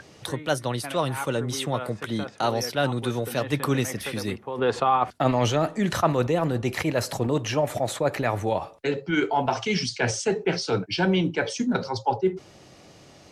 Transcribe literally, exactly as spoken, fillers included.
Notre place dans l'histoire une fois la mission accomplie. Avant cela, nous devons faire décoller cette fusée. Un engin ultramoderne, décrit l'astronaute Jean-François Clairvoy. Elle peut embarquer jusqu'à sept personnes. Jamais une capsule n'a transporté